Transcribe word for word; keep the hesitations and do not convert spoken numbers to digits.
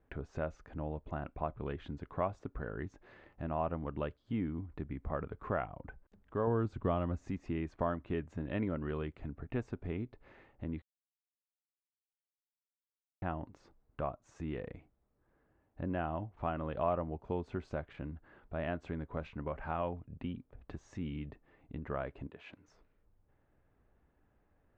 to assess canola plant populations across the prairies, and Autumn would like you to be part of the crowd. Growers, agronomists, C C As, farm kids, and anyone really can participate, and you can counts dot c a. And now, finally, Autumn will close her section by answering the question about how deep to seed in dry conditions.